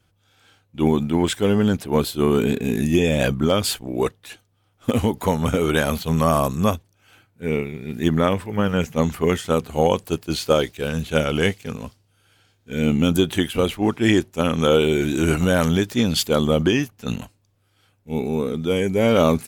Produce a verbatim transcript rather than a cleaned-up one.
Då, då ska det väl inte vara så jävla svårt att komma överens om något annat. Uh, ibland får man nästan först att hatet är starkare än kärleken. Uh, men det tycks vara svårt att hitta den där uh, vänligt inställda biten. Och, och det är där allt